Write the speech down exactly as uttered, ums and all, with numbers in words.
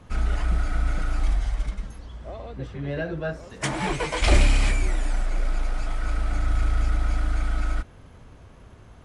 مش في ميلاده بس يعني.